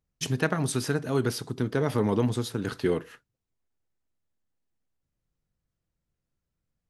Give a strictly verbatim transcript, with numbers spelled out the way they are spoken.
مش متابع مسلسلات قوي، بس كنت متابع في رمضان مسلسل الاختيار.